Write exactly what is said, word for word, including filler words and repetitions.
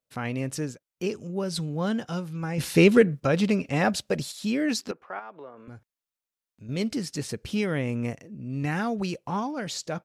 finances. It was one of my favorite budgeting apps, but here's the problem. Mint is disappearing. Now we all are stuck